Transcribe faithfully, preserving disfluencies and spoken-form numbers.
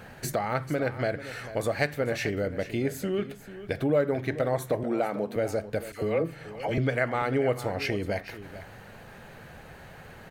tiszta átmenet, mert az a hetvenes években készült, de tulajdonképpen azt a hullámot vezette föl, amire már nyolcvanas évek